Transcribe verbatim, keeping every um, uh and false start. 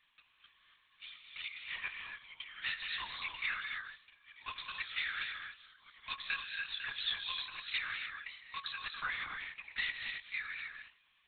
Looks at the carrier, looks at the carrier, looks at the carrier.